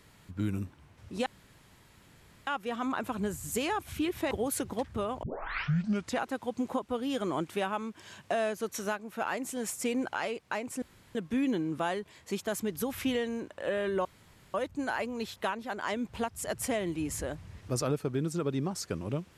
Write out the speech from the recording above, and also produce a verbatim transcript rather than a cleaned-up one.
Bühnen? Ja. Ja, wir haben einfach eine sehr vielfältige große Gruppe. Verschiedene Theatergruppen kooperieren und wir haben äh, sozusagen für einzelne Szenen einzelne Bühnen, weil sich das mit so vielen äh, Leuten eigentlich gar nicht an einem Platz erzählen ließe. Was alle verbindet, sind aber die Masken, oder?